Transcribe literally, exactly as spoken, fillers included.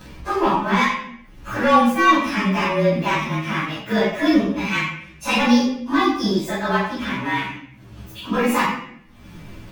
ต้องบอกว่าโครงสร้างทางการเงินการธนาคารเนี่ยเกิดขึ้นนะคะใช้คำนี้ไม่กี่ศตวรรษที่ผ่านมาบริษัท